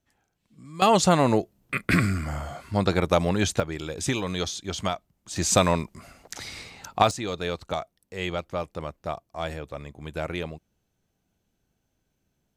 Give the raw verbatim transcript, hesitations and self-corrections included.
Mä oon sanonut monta kertaa mun ystäville, silloin jos, jos mä siis sanon asioita, jotka eivät välttämättä aiheuta niin kuin mitään riemun